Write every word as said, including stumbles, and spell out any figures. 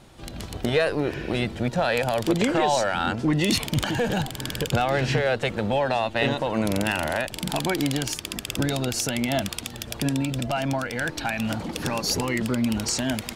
You got, we, we, we taught you how to put would the crawler just, on. Would you? Now we're gonna show you how to take the board off and yeah. put one in the net, all right? How about you just reel this thing in? Gonna need to buy more air time to, for how slow you're bringing this in.